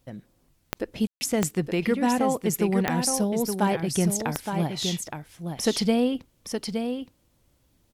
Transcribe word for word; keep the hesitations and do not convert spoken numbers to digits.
them. But Peter says the but bigger Peter battle the is the one our souls fight, our against, souls our fight against our flesh. So today, so today,